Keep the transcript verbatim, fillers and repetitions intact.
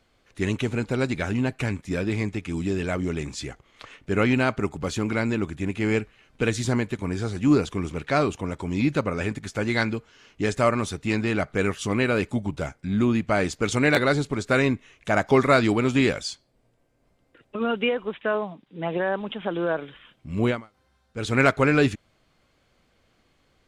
tienen que enfrentar la llegada de una cantidad de gente que huye de la violencia. Pero hay una preocupación grande en lo que tiene que ver precisamente con esas ayudas, con los mercados, con la comidita para la gente que está llegando. Y a esta hora nos atiende la personera de Cúcuta, Ludy Páez. Personera, gracias por estar en Caracol Radio. Buenos días. Buenos días, Gustavo. Me agrada mucho saludarlos. Muy amable. Personera, ¿cuál es la dificultad?